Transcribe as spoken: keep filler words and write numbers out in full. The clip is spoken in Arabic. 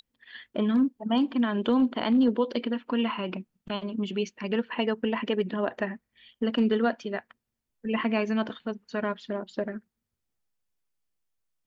انهم كمان كان عندهم تأني وبطء كده في كل حاجة، يعني مش بيستعجلوا في حاجة وكل حاجة بيدوها وقتها. لكن دلوقتي لا، كل حاجة عايزينها تخلص بسرعة بسرعة بسرعة.